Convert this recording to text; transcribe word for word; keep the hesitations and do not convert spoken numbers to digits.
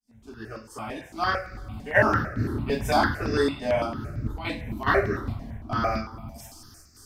into the hillside. It's not barren. It's actually uh, quite vibrant. Uh,